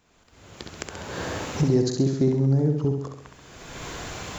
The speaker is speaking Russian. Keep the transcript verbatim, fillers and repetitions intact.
детские фильмы на ютуб